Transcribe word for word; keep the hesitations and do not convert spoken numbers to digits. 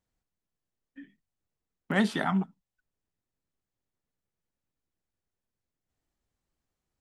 ماشي يا عم.